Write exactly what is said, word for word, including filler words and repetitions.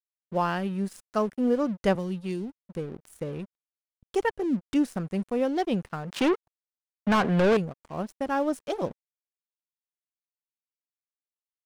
"Why, you skulking little devil, you," they would say, "get up and do something for your living, can't you?" not knowing, of course, that I was ill.